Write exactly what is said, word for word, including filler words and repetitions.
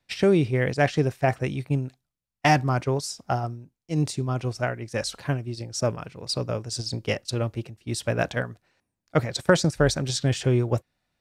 show you here is actually the fact that you can add modules um, into modules that already exist. We're kind of using a submodule, so though this isn't Git, so don't be confused by that term. Okay, so first things first, I'm just going to show you what